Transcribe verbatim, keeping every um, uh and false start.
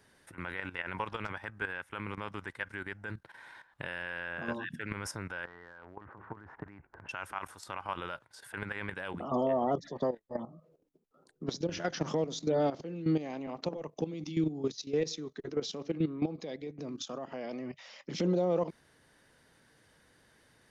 في المجال. يعني برضه انا بحب افلام ليوناردو دي كابريو جدا. آه زي اه فيلم مثلا ده وولف اوف وول ستريت، مش عارف عارفه الصراحه ولا لا، بس الفيلم ده جامد قوي. اه عارفه طبعا. بس ده مش اكشن خالص، ده فيلم يعني يعتبر كوميدي وسياسي وكده، بس هو فيلم ممتع جدا بصراحة يعني. الفيلم ده رغم